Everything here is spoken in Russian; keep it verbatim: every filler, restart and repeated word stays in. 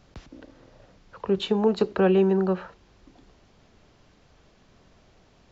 включи мультик про леммингов